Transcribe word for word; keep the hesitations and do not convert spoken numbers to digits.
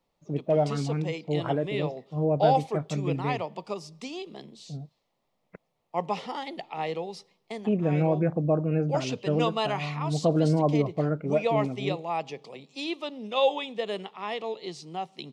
to بيتابع مع المهندس participate هو in a حالات الرزق meal وهو بقى offered بيتكفل to an بالليل idol because demons آه. are behind idols and أكيد لأن هو idol بياخد برضه نسبة على worship. And no الشغل matter how فمقابل إن هو sophisticated بيوفر لك we الوقت are والمجهود theologically, even knowing that an idol is nothing,